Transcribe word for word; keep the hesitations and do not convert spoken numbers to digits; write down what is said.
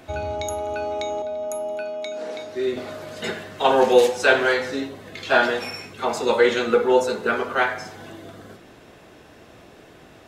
The Honorable Sam Rainsy, Chairman, Council of Asian Liberals and Democrats.